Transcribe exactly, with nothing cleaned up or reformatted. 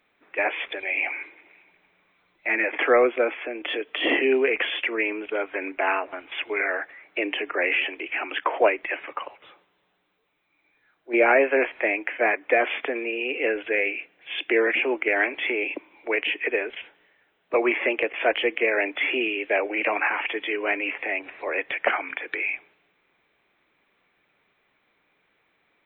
destiny. And it throws us into two extremes of imbalance where integration becomes quite difficult. We either think that destiny is a spiritual guarantee, which it is, but we think it's such a guarantee that we don't have to do anything for it to come to be.